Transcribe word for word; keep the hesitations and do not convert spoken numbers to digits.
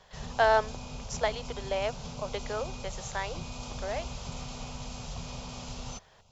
Um, Slightly to the left of the girl, there's a sign, correct?